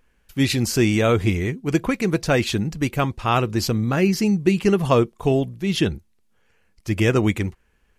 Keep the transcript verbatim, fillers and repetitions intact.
Vision C E O here with a quick invitation to become part of this amazing beacon of hope called Vision. Together we can